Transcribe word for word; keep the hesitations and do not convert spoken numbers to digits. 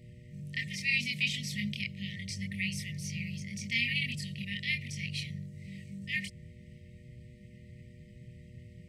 I'm Prismira's official swim kit partner to the Grey Swim series, and today we're going to be talking about eye protection.